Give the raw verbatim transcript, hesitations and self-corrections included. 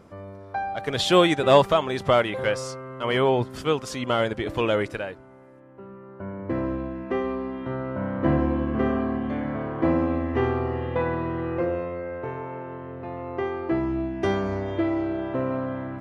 I can assure you that the whole family is proud of you, Chris, and we're all thrilled to see you marrying the beautiful Lily today.